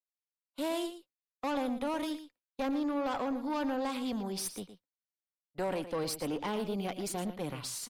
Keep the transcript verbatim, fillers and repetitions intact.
Hei, olen Dori ja minulla on huono lähimuisti. Dori toisteli äidin ja isän perässä.